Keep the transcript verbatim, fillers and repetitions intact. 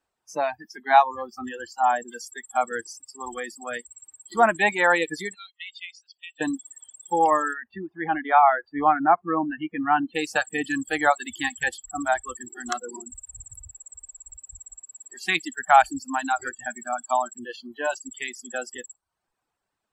It's a, it's a gravel road. It's on the other side of this thick cover. It's, it's a little ways away. You want a big area because your dog may chase this pigeon for two, three hundred yards. We want enough room that he can run, chase that pigeon, figure out that he can't catch it, come back looking for another one. For safety precautions, it might not hurt to have your dog collar conditioned just in case he does get